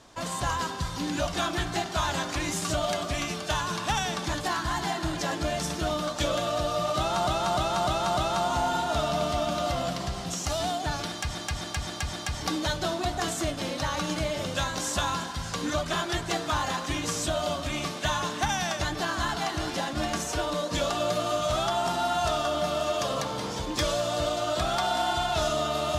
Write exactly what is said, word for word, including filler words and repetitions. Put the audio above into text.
Locamente para Cristo grita, hey. Canta aleluya nuestro Dios. Salta, dando vueltas en el aire, danza, locamente para Cristo grita, hey. Canta aleluya nuestro Dios.